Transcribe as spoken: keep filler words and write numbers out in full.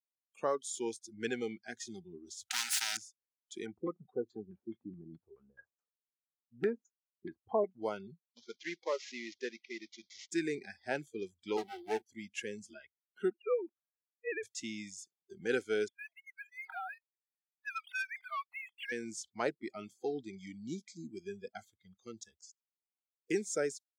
crowdsourced minimum actionable responses to important questions in fifteen minutes or less. This is part one of a three-part series dedicated to distilling a handful of global Web three trends like crypto, N F Ts, the metaverse, and even A I, and observing how these trends might be unfolding uniquely within the African context. Insights